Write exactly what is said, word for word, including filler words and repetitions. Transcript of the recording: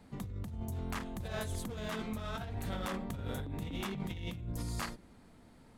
That's where my company meets.